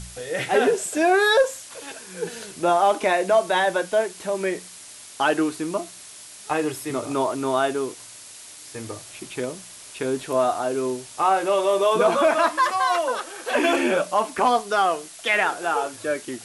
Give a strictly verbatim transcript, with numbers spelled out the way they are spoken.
Yeah. Are you serious? No, okay, not bad, but don't tell me Idol Simba. Idol Simba. No, no, no Idol Simba. 제일, 제일 좋아 Idol. Ah, no, no, no, no, no, no, no. Of course, no. Get out. No, I'm joking.